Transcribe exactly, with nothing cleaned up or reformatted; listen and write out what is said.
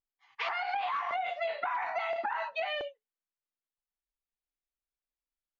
Hey, I hate me birthday pumpkins!